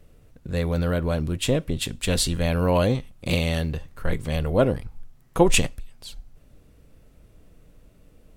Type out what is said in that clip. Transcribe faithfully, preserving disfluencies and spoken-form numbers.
They win the Red, White, and Blue Championship. Jesse Van Roy and Craig Van Der Wettering, co-champions.